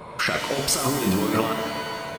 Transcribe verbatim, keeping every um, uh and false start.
Však obsahuje dvojhlas.